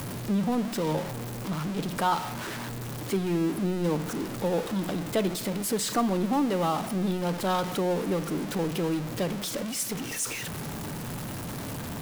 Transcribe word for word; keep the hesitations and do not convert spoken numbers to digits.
日本とアメリカっていうニューヨークをなんか行ったり来たり、そしかも日本では新潟とよく東京行ったり来たりしてるんですけれども、